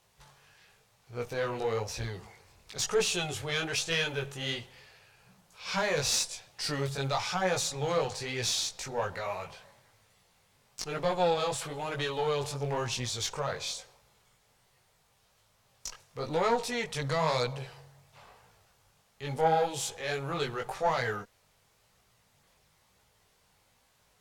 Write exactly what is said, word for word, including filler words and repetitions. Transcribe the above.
that they are loyal to. As Christians, we understand that the highest truth and the highest loyalty is to our God. And above all else, we want to be loyal to the Lord Jesus Christ. But loyalty to God involves and really requires